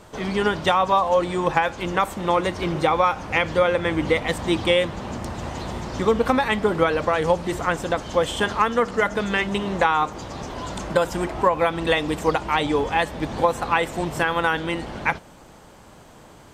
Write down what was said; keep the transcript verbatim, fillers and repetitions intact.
you know Java, or you have enough knowledge in Java app development with the S D K, you can become an Android developer. I hope this answered the question. I'm not recommending the the Swift programming language for the iOS because iPhone seven, I mean